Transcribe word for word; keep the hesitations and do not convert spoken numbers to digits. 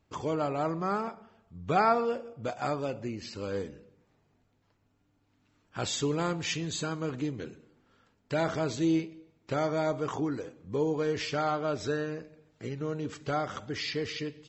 כל הללמה בר בארא דישראל. הסולם שין סמר ג' תחזי תרה וכו' בורא שער הזה אינו נפתח בששת